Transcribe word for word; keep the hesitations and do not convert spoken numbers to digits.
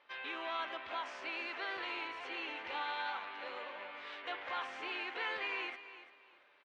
You are the possibility, God, the possibility.